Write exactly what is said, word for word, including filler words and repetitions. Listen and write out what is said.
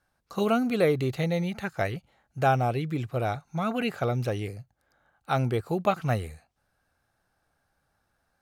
खौरां बिलाइ दैथायनायनि थाखाय दानारि बिलफोरा माबोरै खालामजायो, आं बेखौ बाख्नायो।